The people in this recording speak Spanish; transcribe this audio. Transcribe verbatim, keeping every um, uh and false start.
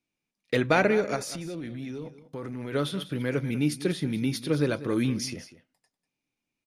El barrio ha sido vivido por numerosos primeros ministros y ministros de la provincia.